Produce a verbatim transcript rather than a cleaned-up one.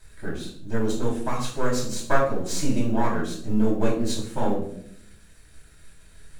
There was no phosphorescent sparkle of seething waters and no whiteness of foam.